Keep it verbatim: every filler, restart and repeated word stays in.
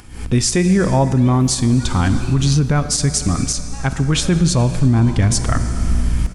They stayed here all the monsoon time, which is about six months, after which they resolved for Madagascar.